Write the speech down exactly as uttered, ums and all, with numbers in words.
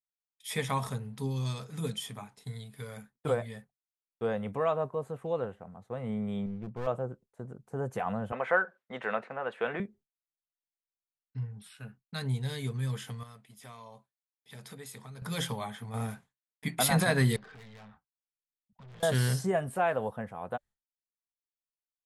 缺少很多乐趣吧，听一个音对乐。对，你不知道他歌词说的是什么，所以你你就不知道他他他他在讲的是什么事儿，你只能听他的旋律。嗯，是。那你呢？有没有什么比较比较特别喜欢的歌手啊？什么，比啊，那现现在的也可以啊，或者那是现在的我很少，但